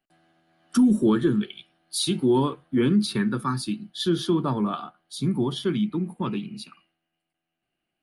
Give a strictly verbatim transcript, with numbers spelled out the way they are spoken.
朱活认为齐国元钱的发行是受到了秦国势力东扩的影响。